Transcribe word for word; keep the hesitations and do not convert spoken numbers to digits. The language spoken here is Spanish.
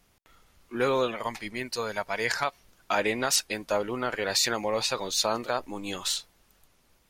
Luego del rompimiento de la pareja, Arenas entabló una relación amorosa con Sandra Muñoz.